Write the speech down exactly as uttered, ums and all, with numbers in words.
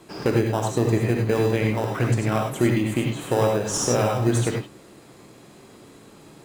Could there be a possibility of him building or printing out three D feet for this uh, rooster?